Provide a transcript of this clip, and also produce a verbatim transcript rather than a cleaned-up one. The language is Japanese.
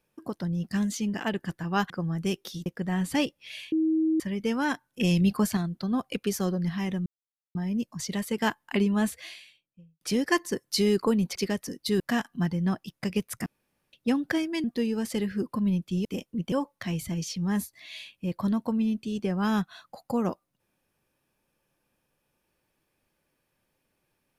ことに関心がある方はここまで聞いてください。それでは、えー、みこさんとのエピソードに入る前にお知らせがあります。じゅうがつじゅうごにち、しちがつじゅうににちまでのいっかげつかん、よんかいめのというはセルフコミュニティでミーティングを開催します。えー、このコミュニティでは心、